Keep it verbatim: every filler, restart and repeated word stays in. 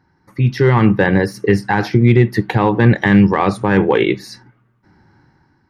A feature on Venice is attributed to Kelvin and Rossby waves.